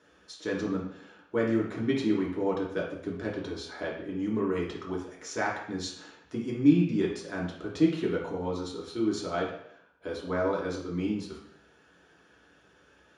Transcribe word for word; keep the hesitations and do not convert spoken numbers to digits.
Gentlemen, when your committee reported that the competitors had enumerated with exactness the immediate and particular causes of suicide, as well as the means of